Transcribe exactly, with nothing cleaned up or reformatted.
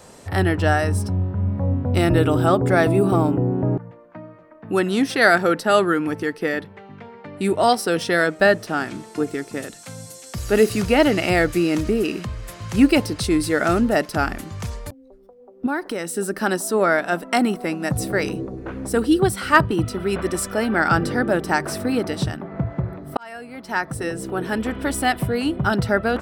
energized, and it'll help drive you home. When you share a hotel room with your kid, you also share a bedtime with your kid. But if you get an Airbnb, you get to choose your own bedtime. Marcus is a connoisseur of anything that's free, so he was happy to read the disclaimer on TurboTax Free Edition. File your taxes one hundred percent free on TurboTax.